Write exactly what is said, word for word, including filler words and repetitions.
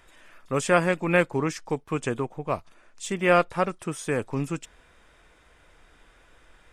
러시아 해군의 고르시코프 제독호가 시리아 타르투스의 군수